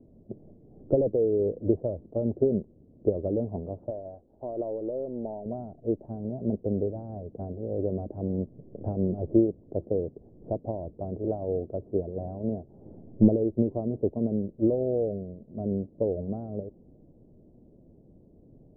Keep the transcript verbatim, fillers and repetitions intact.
ก็เลยไปรีเสิร์ชเพิ่มขึ้นเกี่ยวกับเรื่องของกาแฟพอเราเริ่มมองว่าไอ้ทางเนี้ยมันเป็นไปได้การที่เราจะมาทำทำอาชีพเกษตรซัพพอร์ตตอนที่เราเกษียณแล้วเนี่ยมันเลยมีความรู้สึกว่ามันโล่งมันโปร่งมากเลย